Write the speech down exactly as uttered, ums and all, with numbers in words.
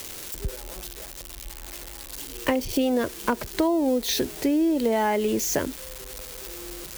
афина а кто лучше ты или алиса